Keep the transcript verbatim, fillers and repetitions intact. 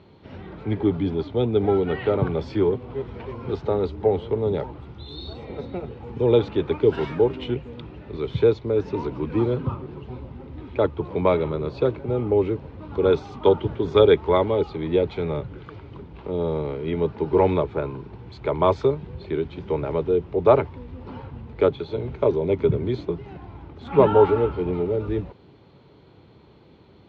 Никой бизнесмен не мога да накарам на сила да стане спонсор на някой. Но Левски е такъв отбор, че за шест месеца, за година, както помагаме навсякъде, може през тотото за реклама, се видя, че на, а, имат огромна фенска маса, си речи, то няма да е подарък. Така че съм им казал, нека да мислят, с това можем в един момент да им